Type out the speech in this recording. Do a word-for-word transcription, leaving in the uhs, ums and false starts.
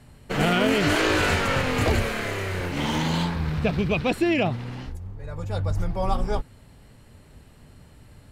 Ça peut pas passer là. Mais la voiture elle passe même pas en largeur.